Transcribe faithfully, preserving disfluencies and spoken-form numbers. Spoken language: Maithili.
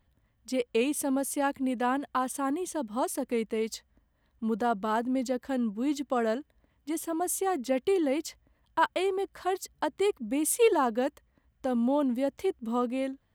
जे एहि समस्याक निदान आसानीसँ भऽ सकैत अछि, मुदा बादमे जखन बूझि पड़ल जे समस्या जटिल अछि आ एहिमे खर्च एतेक बेसी लागत तँ मोन व्यथित भऽ गेल।